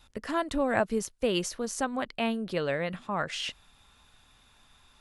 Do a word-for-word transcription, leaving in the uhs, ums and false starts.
The contour of his face was somewhat angular and harsh.